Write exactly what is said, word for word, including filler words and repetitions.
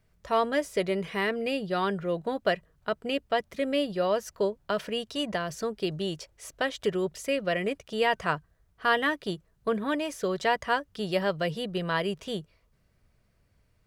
Thomas Sydenham ने यौन रोगों पर अपने पत्र में यौज़ को अफ्रीकी दासों के बीच स्पष्ट रूप से वर्णित किया था, हालाँकि उन्होंने सोचा था कि यह वही बीमारी थी